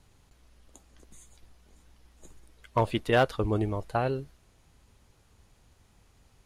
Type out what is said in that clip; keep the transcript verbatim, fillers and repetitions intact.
Amphithéâtre monumental.